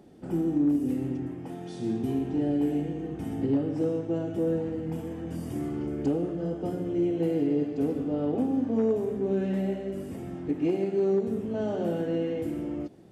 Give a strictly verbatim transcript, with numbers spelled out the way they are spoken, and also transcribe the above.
是你的要走吧对，多那帮里嘞，多那我不会，给个无奈。